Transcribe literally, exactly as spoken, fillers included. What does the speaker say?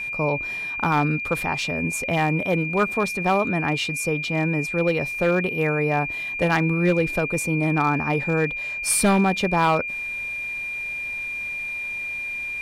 Um, professions and and workforce development, I should say, Jim, is really a third area that I'm really focusing in on. I heard so much about